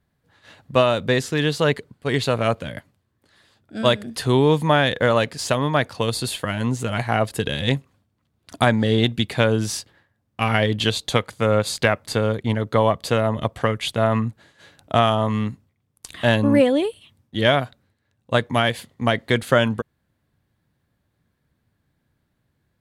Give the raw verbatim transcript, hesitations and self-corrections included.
But basically just like put yourself out there. Mm. Like two of my, or like some of my closest friends that I have today, I made because I just took the step to, you know, go up to them, approach them. Um, and really? Yeah. Like my, my good friend